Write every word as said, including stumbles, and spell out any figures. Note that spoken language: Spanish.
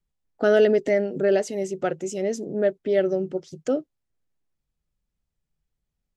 Cuando le meten relaciones y particiones, me pierdo un poquito.